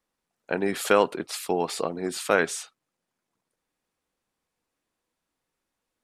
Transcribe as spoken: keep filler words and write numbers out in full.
and he felt its force on his face.